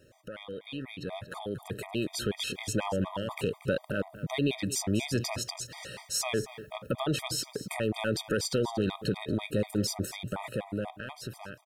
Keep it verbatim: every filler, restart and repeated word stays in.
Braille e-reader called the Canute, which is now on the market, but uh, they needed some user tests. So a bunch of us came down to Bristol, we looked at it and we gave them some feedback, and uh, out of that